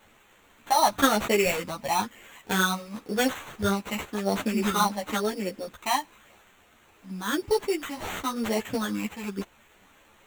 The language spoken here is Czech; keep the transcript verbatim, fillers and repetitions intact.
Celá, celá séria je dobrá. Um, Les do textu vlastne vyšla zatiaľ len jednotka. Mám pocit, že som začala niečo robiť